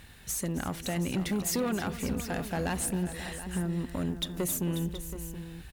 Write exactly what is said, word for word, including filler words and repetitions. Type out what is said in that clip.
bisschen auf deine Intuition auf jeden Fall verlassen ähm, und wissen,